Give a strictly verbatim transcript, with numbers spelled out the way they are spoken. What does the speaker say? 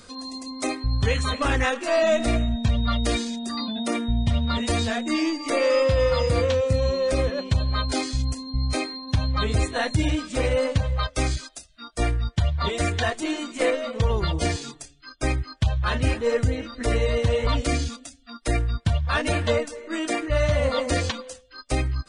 This man again, Mister D J, Mister D J, Mister D J, oh, I need a replay, I need a replay.